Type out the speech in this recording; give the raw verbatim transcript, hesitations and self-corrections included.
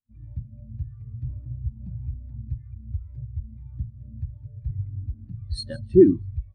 Step two.